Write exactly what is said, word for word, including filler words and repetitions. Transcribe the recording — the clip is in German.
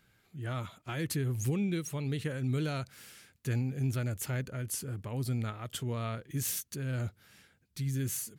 ja, alte Wunde von Michael Müller, denn in seiner Zeit als äh, Bausenator ist äh, dieses